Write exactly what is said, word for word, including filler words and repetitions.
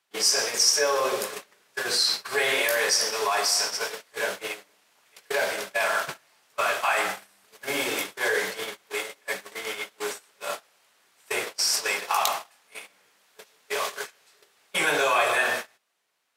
It's, it's still, there's gray areas in the license that it could have been, it could have been better. But I really very deeply agree with the things laid out in the G P L version two. Even though I then